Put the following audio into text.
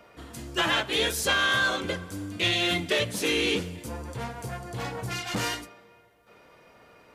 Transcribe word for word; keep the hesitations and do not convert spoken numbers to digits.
The happiest sound in Dixie.